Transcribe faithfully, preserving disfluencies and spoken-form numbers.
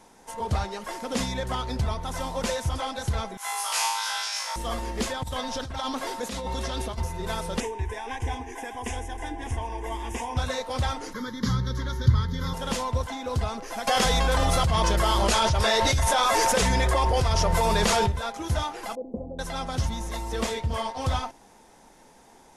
Quand il est pas une plantation aux descendants d'esclaves. Et personne je ne blâme, mais si beaucoup de jeunes sont stylés à se tourner vers la cam. C'est parce que certaines personnes on doit à son les condamne. Ne me dis pas que tu ne sais pas qu'il rentre la drogue au kilogramme. La Caraïbe ne nous appartient pas, on n'a jamais dit ça. C'est uniquement pour ma chambre qu'on est venu de la Clousa. Abolition de l'esclavage physique, théoriquement on l'a.